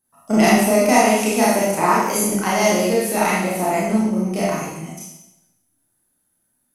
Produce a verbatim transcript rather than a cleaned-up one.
Und ein völkerrechtlicher Vertrag ist in aller Regel für ein Referendum ungeeignet.